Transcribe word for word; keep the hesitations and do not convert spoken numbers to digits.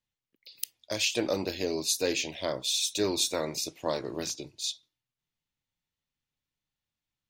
Ashton-under-Hill station house still stands as a private residence.